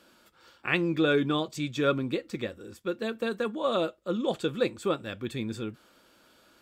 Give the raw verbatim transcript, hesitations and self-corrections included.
Anglo-Nazi German get-togethers, but there, there there were a lot of links, weren't there, between the sort of